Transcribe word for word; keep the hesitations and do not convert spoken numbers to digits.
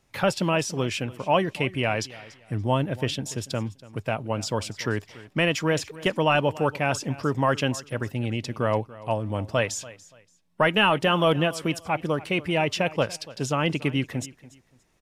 customized solution for all your K P Is in one efficient system with that one source of truth. Manage risk, get reliable forecasts, improve margins, everything you need to grow all in one place. Right now, download NetSuite's popular K P I checklist, designed to give you cons-